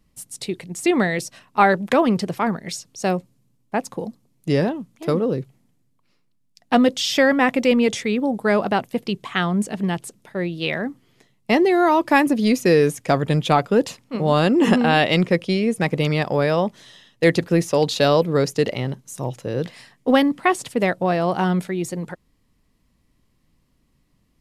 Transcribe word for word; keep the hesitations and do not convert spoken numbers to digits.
to consumers are going to the farmers. So that's cool. Yeah, yeah, totally. A mature macadamia tree will grow about fifty pounds of nuts per year. And there are all kinds of uses covered in chocolate, mm. one, mm-hmm. uh, in cookies, macadamia oil. They're typically sold shelled, roasted, and salted. When pressed for their oil um, for use in